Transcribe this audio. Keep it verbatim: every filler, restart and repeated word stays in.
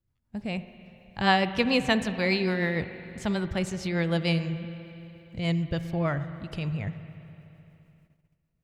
Okay. Uh, give me a sense of where you were, some of the places you were living in before you came here.